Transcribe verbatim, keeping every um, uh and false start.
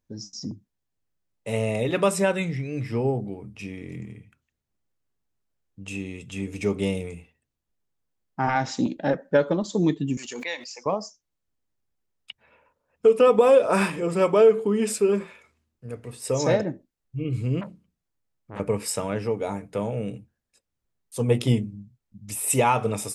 Assim. É, ele é baseado em, em jogo de, de, de videogame. Ah, sim. É, pior que eu não sou muito de videogame, você gosta? Eu trabalho, ah, eu trabalho com isso, né? Minha profissão é. Sério? Uhum. Minha profissão é jogar, então sou meio que viciado nessas